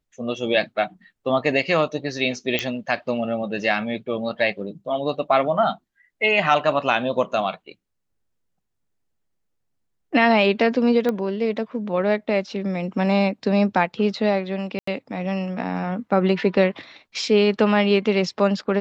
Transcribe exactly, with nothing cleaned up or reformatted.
সুন্দর ছবি আঁকতা, তোমাকে দেখে হয়তো কিছু ইন্সপিরেশন থাকতো মনের মধ্যে যে আমিও একটু ওর মতো ট্রাই করি। তোমার মতো তো পারবো না, এই হালকা পাতলা আমিও করতাম আর কি। না না, এটা তুমি যেটা বললে এটা খুব বড় একটা অ্যাচিভমেন্ট। মানে তুমি পাঠিয়েছো একজনকে, একজন পাবলিক ফিগার, সে তোমার ইয়েতে রেসপন্স করে